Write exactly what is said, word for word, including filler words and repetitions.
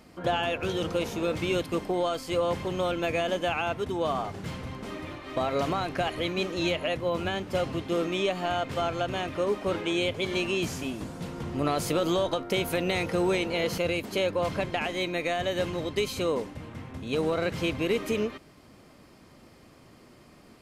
dhacay cudurka shuban biyoodka kuwaasi oo ku nool magaalada Caabudwaaq baarlamaanka ximin iyo xeeb oo maanta gudoomiyaha baarlamaanka u kordhiyay xilligiisii munaasabad loo qabtay fanaanka weyn ee Shariif Jeeg oo ka dhacday magaalada Muqdisho iyo wararkii Britain